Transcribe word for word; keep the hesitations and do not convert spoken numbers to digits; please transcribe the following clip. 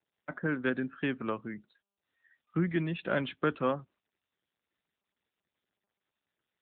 Makel, wer den Freveler rügt. Rüge nicht einen Spötter,